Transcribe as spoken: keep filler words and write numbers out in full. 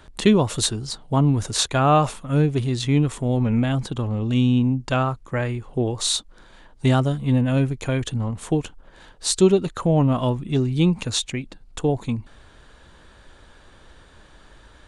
Two officers, one with a scarf over his uniform and mounted on a lean, dark grey horse, the other in an overcoat and on foot, stood at the corner of Ilyinka Street talking.